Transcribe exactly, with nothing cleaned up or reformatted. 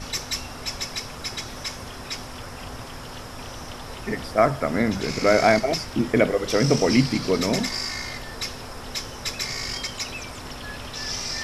Exactamente, pero además el aprovechamiento político, ¿no?